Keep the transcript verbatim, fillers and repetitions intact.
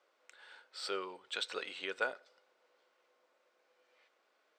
So just to let you hear that.